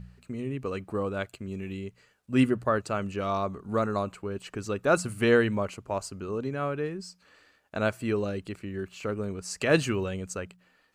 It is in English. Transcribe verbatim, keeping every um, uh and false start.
community, but like grow that community, leave your part-time job, run it on Twitch, because like that's very much a possibility nowadays. And I feel like if you're struggling with scheduling, it's like